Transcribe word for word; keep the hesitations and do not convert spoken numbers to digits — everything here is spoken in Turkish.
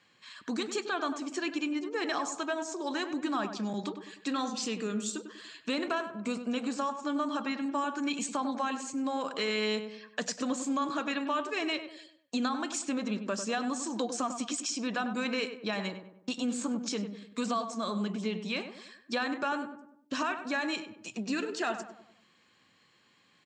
Bugün tekrardan Twitter'a gireyim dedim ve hani aslında ben asıl olaya bugün hakim oldum. Dün az bir şey görmüştüm. Ve hani ben gö- ne gözaltılarından haberim vardı, ne İstanbul Valisi'nin o e, açıklamasından haberim vardı ve hani inanmak istemedim ilk başta. Yani nasıl doksan sekiz kişi birden böyle yani bir insan için gözaltına alınabilir diye. Yani ben her yani diyorum ki artık